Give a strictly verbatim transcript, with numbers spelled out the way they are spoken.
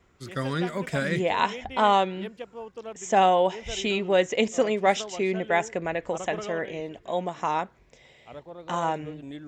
Is going okay. Yeah, um, so she was instantly rushed to Nebraska Medical Center in Omaha. Um